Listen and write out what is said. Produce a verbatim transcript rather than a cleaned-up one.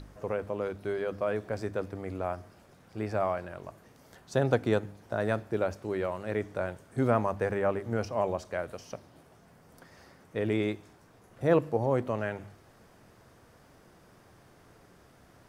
tureita löytyy, joita ei ole käsitelty millään lisäaineella. Sen takia tämä jättiläistuija on erittäin hyvä materiaali myös allaskäytössä. Eli helppohoitoinen,